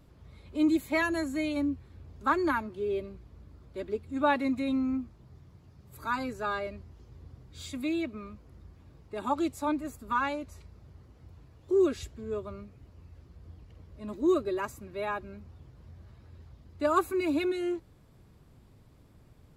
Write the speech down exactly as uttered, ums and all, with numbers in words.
In die Ferne sehen, wandern gehen, der Blick über den Dingen, frei sein, schweben, der Horizont ist weit, Ruhe spüren, in Ruhe gelassen werden, der offene Himmel,